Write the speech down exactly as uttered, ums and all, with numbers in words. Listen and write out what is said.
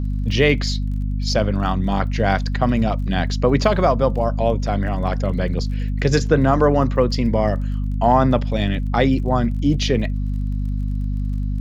Jake's seven-round mock draft coming up next. But we talk about Built Bar all the time here on Locked On Bengals because it's the number one protein bar on the planet. I eat one each and